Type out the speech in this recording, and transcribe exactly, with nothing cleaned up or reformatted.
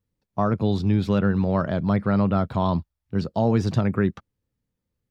articles, newsletter, and more at mike reynolds dot com. There's always a ton of great